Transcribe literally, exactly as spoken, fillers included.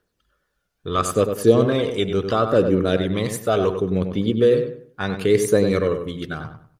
La stazione è dotata di una rimessa locomotive, anch'essa in rovina.